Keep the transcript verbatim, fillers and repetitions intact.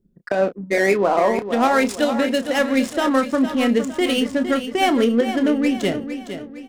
Uh, very well. Jahari still visits every summer from Kansas City since her family lives in the region.